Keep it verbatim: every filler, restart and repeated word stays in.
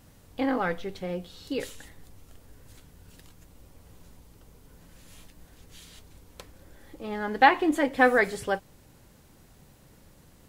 and a larger tag here. And on the back inside cover, I just left